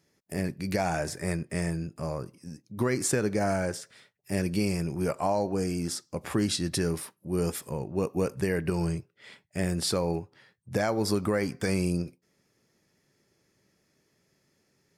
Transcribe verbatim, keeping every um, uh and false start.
and guys and, and, uh, great set of guys. And again, we are always appreciative with uh, what, what they're doing. And so that was a great thing.